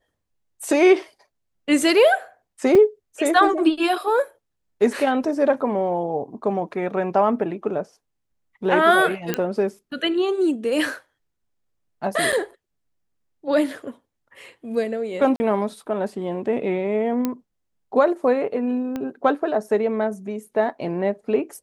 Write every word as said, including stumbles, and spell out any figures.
Sí, ¿En serio? sí, sí, ¿Está sí, un sí. viejo? Es que antes era como, como que rentaban películas. Leí por ahí, Ah, yo entonces, no tenía ni idea. así es. Bueno, bueno, bien. Continuamos con la siguiente. Em, ¿cuál fue el, cuál fue la serie más vista en Netflix